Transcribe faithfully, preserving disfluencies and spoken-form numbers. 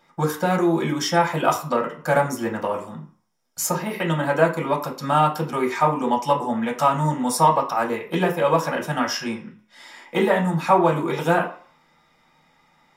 واختاروا الوشاح الأخضر كرمز لنضالهم. صحيح إنه من هداك الوقت ما قدروا يحولوا مطلبهم لقانون مصادق عليه إلا في أواخر ألفين وعشرين، إلا أنهم حولوا إلغاء